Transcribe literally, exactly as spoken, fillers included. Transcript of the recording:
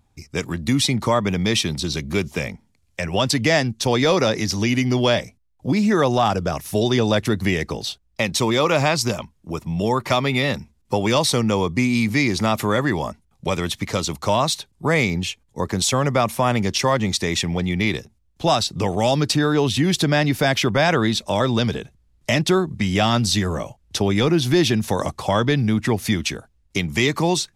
that reducing carbon emissions is a good thing. And once again, Toyota is leading the way. We hear a lot about fully electric vehicles, and Toyota has them, with more coming in. But we also know a B E V is not for everyone, whether it's because of cost, range, or concern about finding a charging station when you need it. Plus, the raw materials used to manufacture batteries are limited. Enter Beyond Zero, Toyota's vision for a carbon-neutral future. In vehicles